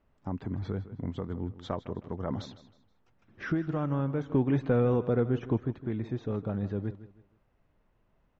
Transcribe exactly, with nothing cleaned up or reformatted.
ამ თემაზე მომზადებულ საავტორო პროგრამას. შვიდ ნოემბერს Google-ის დეველოპერების ჯგუფი თბილისის ორგანიზებით